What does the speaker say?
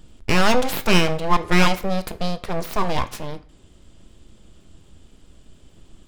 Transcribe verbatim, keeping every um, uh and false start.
I understand you advise me to be conciliatory.